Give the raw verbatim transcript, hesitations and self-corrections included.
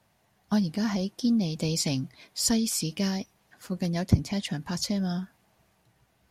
我依家喺堅尼地城西市街，附近有停車場泊車嗎